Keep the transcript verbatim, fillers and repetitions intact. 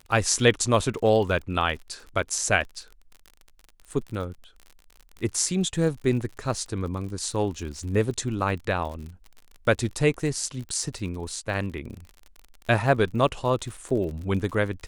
I slept not at all that night, but sat. Footnote. It seems to have been the custom among the soldiers never to lie down, but to take their sleep sitting or standing, a habit not hard to form when the gravitation